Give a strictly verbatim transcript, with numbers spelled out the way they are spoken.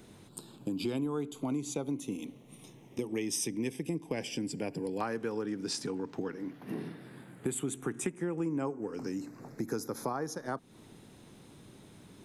in January twenty seventeen that raised significant questions about the reliability of the Steele reporting. This was particularly noteworthy because the FISA app